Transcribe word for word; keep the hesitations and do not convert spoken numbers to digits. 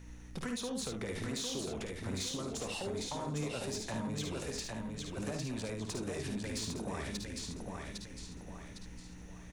The prince also gave him his sword, and he smote the whole army of his enemies with it, and then he was able to live in peace and quiet.